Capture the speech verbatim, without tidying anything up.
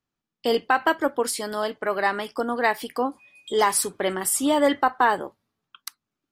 El Papa proporcionó el programa iconográfico "La supremacía del papado".